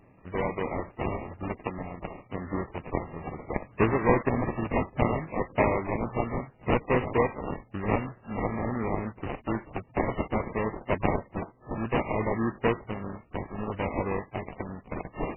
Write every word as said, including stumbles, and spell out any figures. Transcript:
available outside of the command and vehicle charging as well. Does it work in this exact time? Uh, one hundred step by step, one nine nine one to speak to five specialists about the either I W person or any of the other action tactics.